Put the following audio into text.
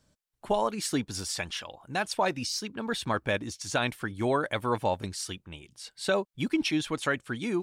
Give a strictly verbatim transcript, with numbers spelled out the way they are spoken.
Quality sleep is essential, and that's why the Sleep Number Smart Bed is designed for your ever-evolving sleep needs. So you can choose what's right for you